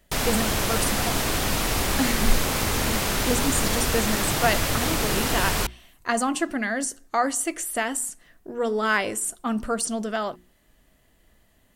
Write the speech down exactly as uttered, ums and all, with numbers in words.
isn't personal. Business is just business, but I don't believe that. As entrepreneurs, our success relies on personal development.